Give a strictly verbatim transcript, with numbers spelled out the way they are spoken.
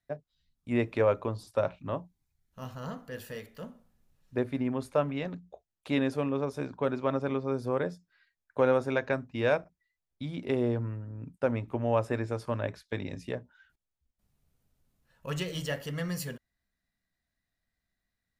y de qué va a constar, ¿no? Ajá, perfecto. Definimos también cu- quiénes son los ases- cuáles van a ser los asesores, cuál va a ser la cantidad y em, también cómo va a ser esa zona de experiencia. Oye, y ya que me mencionas